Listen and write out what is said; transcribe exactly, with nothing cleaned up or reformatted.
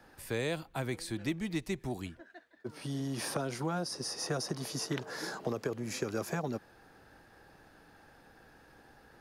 Faire avec ce début d'été pourri. Depuis fin juin, c'est assez difficile. On a perdu du chiffre d'affaires. On a